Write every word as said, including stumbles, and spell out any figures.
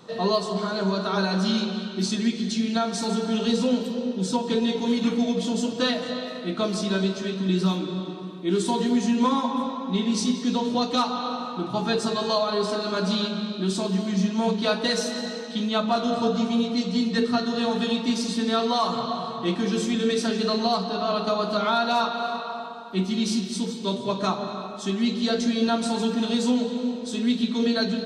Allah subhanahu wa ta'ala dit: et celui qui tue une âme sans aucune raison ou sans qu'elle n'ait commis de corruption sur terre est comme s'il avait tué tous les hommes. Et le sang du musulman n'est licite que dans trois cas. Le prophète sallallahu alayhi wa sallam a dit: le sang du musulman qui atteste qu'il n'y a pas d'autre divinité digne d'être adorée en vérité si ce n'est Allah, et que je suis le messager d'Allah tabaraka wa ta'ala, est illicite sauf dans trois cas: celui qui a tué une âme sans aucune raison, celui qui commet l'adultère